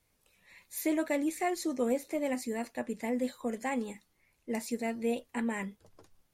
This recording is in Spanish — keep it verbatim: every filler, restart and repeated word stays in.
Se localiza al sudoeste de la ciudad capital de Jordania, la ciudad de Amán.